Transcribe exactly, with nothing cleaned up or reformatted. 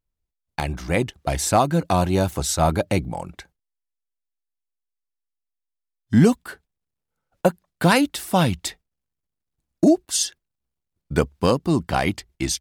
and read by Sagar Arya for Saga Egmont. Look! A kite fight! Oops! The purple kite is